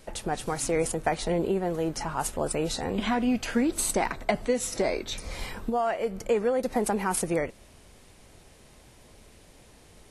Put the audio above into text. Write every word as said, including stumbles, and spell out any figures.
much, much more serious infection and even lead to hospitalization. How do you treat staph at this stage? Well, it, it really depends on how severe it is.